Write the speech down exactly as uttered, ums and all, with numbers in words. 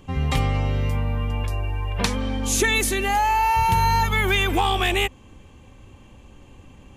Chasing every woman in